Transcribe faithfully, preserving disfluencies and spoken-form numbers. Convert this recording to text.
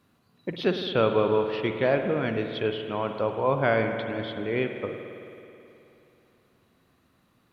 It's a suburb of Chicago and is just north of O'Hare International Airport.